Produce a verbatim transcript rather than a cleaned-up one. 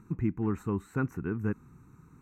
people are so sensitive that